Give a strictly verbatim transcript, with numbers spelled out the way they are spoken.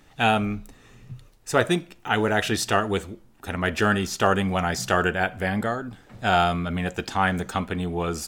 Um, so I think I would actually start with kind of my journey starting when I started at Vanguard. Um, I mean, at the time, the company was